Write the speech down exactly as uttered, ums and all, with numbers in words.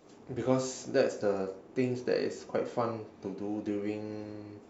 because that's the things that is quite fun to do during